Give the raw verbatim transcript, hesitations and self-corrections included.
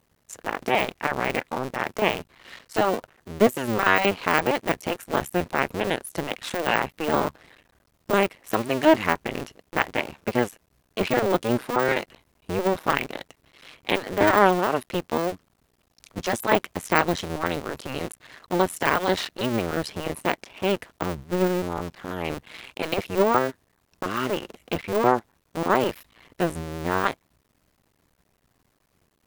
So that day, I write it on that day. So this is my habit that takes less than five minutes to make sure that I feel like something good happened that day. Because if you're looking for it, you will find it. And there are a lot of people, just like establishing morning routines, will establish evening routines that take a really long time. And if your body, if your life does not